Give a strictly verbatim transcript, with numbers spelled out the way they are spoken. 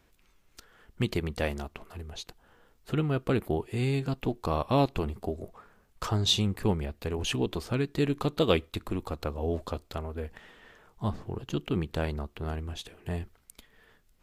見てみたいなとなりました。それもやっぱりこう映画とかアートにこう関心興味あったりお仕事されている方が行ってくる方が多かったので、あ、それちょっと見たいなとなりましたよね。